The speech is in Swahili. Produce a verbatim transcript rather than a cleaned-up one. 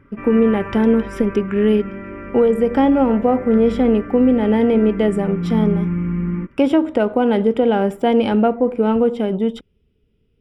kumi na tano sentigredi. Uwezekano wa mvua kunyesha ni kumi na nane mida za mchana. Kesho kutakuwa na joto la wastani ambapo kiwango cha juu